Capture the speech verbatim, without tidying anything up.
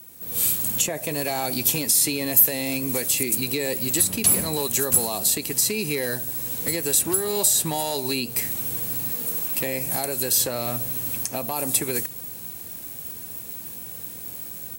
checking it out. You can't see anything, but you, you get you just keep getting a little dribble out. So you can see here, I get this real small leak, okay, out of this uh, uh, bottom tube of the